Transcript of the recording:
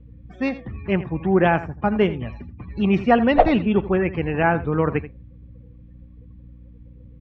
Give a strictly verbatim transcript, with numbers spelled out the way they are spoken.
en futuras pandemias. Inicialmente el virus puede generar dolor de